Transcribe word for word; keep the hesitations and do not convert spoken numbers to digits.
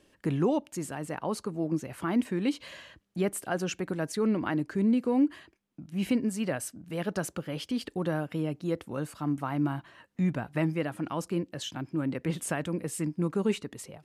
gelobt, sie sei sehr ausgewogen, sehr feinfühlig. Jetzt also Spekulationen um eine Kündigung. Wie finden Sie das? Wäre das berechtigt oder reagiert Wolfram Weimer über? Wenn wir davon ausgehen, es stand nur in der Bild-Zeitung, es sind nur Gerüchte bisher.